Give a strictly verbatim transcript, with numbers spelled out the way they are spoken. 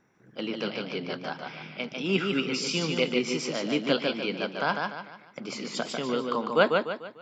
a little endian data. And if we assume that this is a little endian data, this instruction will convert